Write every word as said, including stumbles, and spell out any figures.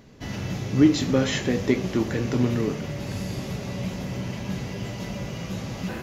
Which bus should I take to Cantonment Road?